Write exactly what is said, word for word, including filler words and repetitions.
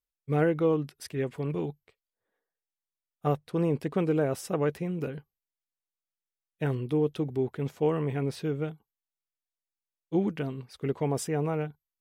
Marigold skrev på en bok. Att hon inte kunde läsa var ett hinder. Ändå tog boken form i hennes huvud. Orden skulle komma senare,